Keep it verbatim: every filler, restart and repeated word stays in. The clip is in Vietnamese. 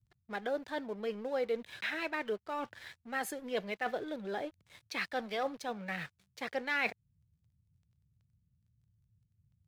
mà đơn thân một mình nuôi đến hai ba đứa con mà sự nghiệp người ta vẫn lừng lẫy, chả cần cái ông chồng nào, chả cần ai cả.